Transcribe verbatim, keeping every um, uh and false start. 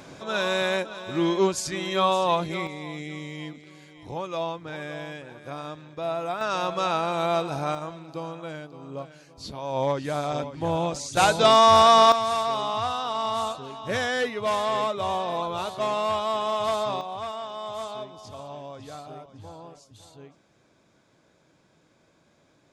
رو سیاهیم غلام غمبرم الحمدلله شاید ما صدا ای والا مقام شاید ما